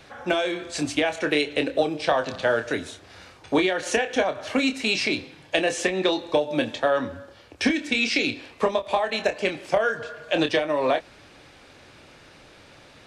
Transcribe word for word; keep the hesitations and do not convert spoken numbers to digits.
Now, since yesterday, in uncharted territories. We are set to have three Taoiseach in a single government term. Two Taoiseach from a party that came third in the general election.